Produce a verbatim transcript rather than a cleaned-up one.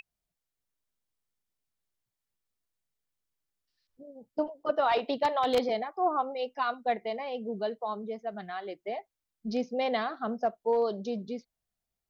तुमको तो आईटी का नॉलेज है ना, तो हम एक काम करते हैं ना, एक गूगल फॉर्म जैसा बना लेते हैं जिसमें ना हम सबको जिस जिस